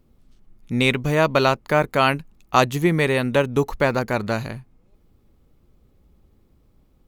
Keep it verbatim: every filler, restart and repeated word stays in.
ਨਿਰਭਯਾ ਬਲਾਤਕਾਰ ਕਾਂਡ ਅੱਜ ਵੀ ਮੇਰੇ ਅੰਦਰ ਦੁੱਖ ਪੈਦਾ ਕਰਦਾ ਹੈ।